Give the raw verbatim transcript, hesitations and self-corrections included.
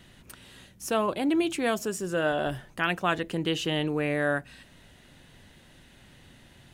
So endometriosis is a gynecologic condition where